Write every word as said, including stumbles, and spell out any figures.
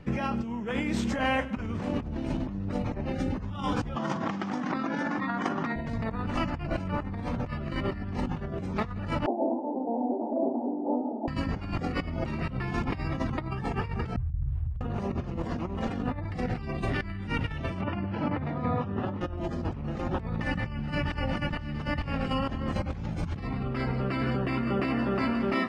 Got the racetrack blue. Come on, let's go.